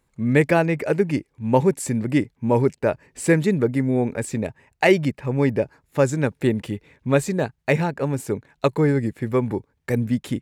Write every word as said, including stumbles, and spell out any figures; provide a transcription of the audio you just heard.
Mechanic ꯑꯗꯨꯒꯤ ꯃꯍꯨꯠ ꯁꯤꯟꯕꯒꯤ ꯃꯍꯨꯠꯇ ꯁꯦꯝꯖꯤꯟꯕꯒꯤ ꯃꯑꯣꯡ ꯑꯁꯤꯅ ꯑꯩꯒꯤ ꯊꯝꯃꯣꯏꯗ ꯐꯖꯅ ꯄꯦꯟꯈꯤ, ꯃꯁꯤꯅ ꯑꯩꯍꯥꯛ ꯑꯃꯁꯨꯡ ꯑꯀꯣꯏꯕꯒꯤ ꯐꯤꯕꯝꯕꯨ ꯀꯟꯕꯤꯈꯤ ꯫